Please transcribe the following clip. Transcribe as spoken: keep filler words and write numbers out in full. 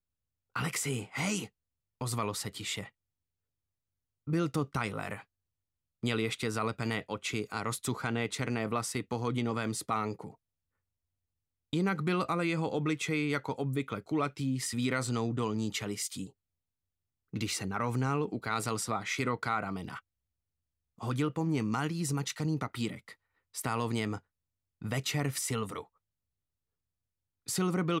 Alexi, hej, ozvalo se tiše. Byl to Tyler. Měl ještě zalepené oči a rozcuchané černé vlasy po hodinovém spánku. Jinak byl ale jeho obličej jako obvykle kulatý s výraznou dolní čelistí. Když se narovnal, ukázal svá široká ramena. Hodil po mně malý zmačkaný papírek. Stálo v něm Večer v Silveru. Silver byl